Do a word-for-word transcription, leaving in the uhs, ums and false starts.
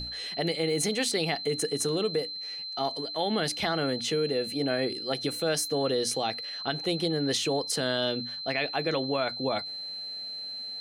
And and it's interesting how it's it's a little bit uh, almost counterintuitive, you know, like your first thought is like, I'm thinking in the short term, like I, I got to work, work.